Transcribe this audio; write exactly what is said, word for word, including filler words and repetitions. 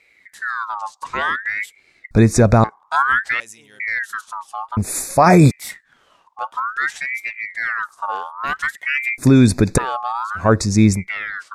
But it's about fight. Flus, but heart disease.